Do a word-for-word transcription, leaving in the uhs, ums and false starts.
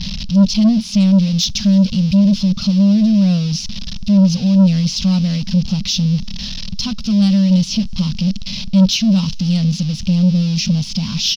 Lieutenant Sandridge turned a beautiful colored rose through his ordinary strawberry complexion, tucked the letter in his hip pocket, and chewed off the ends of his gamboge mustache.